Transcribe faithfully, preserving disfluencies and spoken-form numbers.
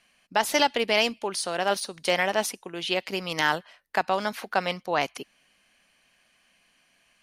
Va ser la primera impulsora del subgènere de psicologia criminal cap a un enfocament poètic.